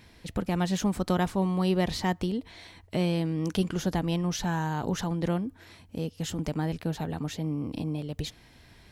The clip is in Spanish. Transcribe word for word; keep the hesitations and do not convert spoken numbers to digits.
Es porque además es un fotógrafo muy versátil, eh, que incluso también usa, usa un dron, eh, que es un tema del que os hablamos en, en el episodio.